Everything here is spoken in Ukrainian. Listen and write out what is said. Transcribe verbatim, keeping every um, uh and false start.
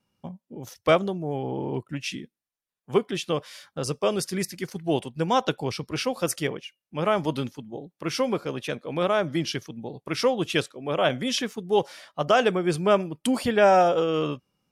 в певному ключі. Виключно за певної стилістики футболу. Тут нема такого, що прийшов Хацкевич, ми граємо в один футбол. Прийшов Михайличенко, ми граємо в інший футбол. Прийшов Луческо, ми граємо в інший футбол. А далі ми візьмемо Тухеля,